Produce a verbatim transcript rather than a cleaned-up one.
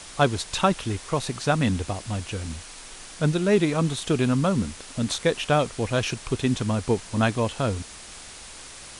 I was tightly cross-examined about my journey, and the lady understood in a moment and sketched out what I should put into my book when I got home.